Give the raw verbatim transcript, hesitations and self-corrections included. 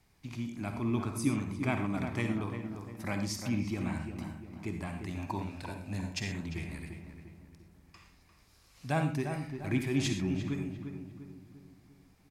la collocazione di Carlo Martello fra gli spiriti amanti che Dante incontra nel cielo di Venere. Dante riferisce dunque